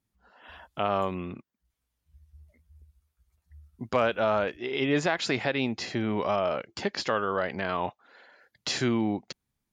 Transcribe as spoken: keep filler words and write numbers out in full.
Um, but uh, it is actually heading to uh, Kickstarter right now to